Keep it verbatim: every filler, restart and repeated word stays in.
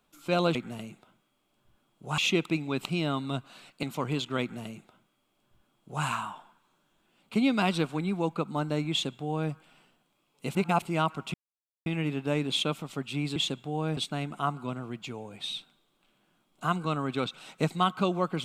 fellowship name. Worshiping with Him and for His great name. Wow. Can you imagine if when you woke up Monday, you said, boy, if I got the opportunity today to suffer for Jesus, you said, boy, in His name, I'm going to rejoice. I'm going to rejoice. If my co-workers